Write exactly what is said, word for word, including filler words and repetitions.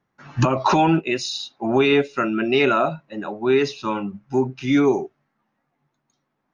Bacone is away from Manila and away from Baguio.